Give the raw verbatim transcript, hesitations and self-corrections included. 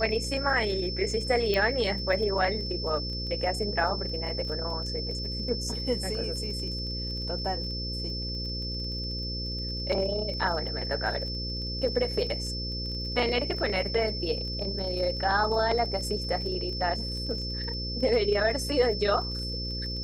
buenísima y tú hiciste el guión y después igual tipo te quedas sin trabajo porque nadie te conoce. Que sí, sí, sí, total, sí. Eh, ah, bueno, me toca ver. ¿Qué prefieres? ¿Tener que ponerte de pie en medio de cada boda a la que asistas y gritar "debería haber sido yo"?